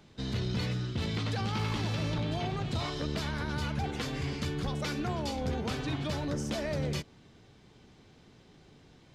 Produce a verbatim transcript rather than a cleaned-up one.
Don't wanna talk about it, 'cause I know what you're gonna say.